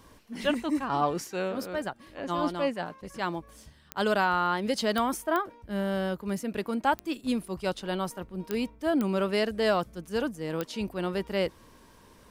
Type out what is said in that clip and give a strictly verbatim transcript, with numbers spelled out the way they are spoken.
un certo caos. Siamo spaesati. Eh, no, siamo no. spaesati, siamo. Allora, invece è nostra, eh, come sempre i contatti, info chiocciola nostra punto it, numero verde otto zero zero cinque nove tre